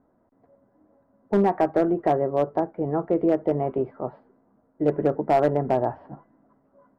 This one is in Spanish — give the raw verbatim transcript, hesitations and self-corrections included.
Una católica devota que no quería tener hijos, le preocupaba el embarazo.